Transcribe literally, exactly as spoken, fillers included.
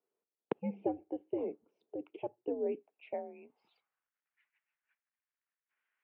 He sent the figs, but kept the ripe cherries.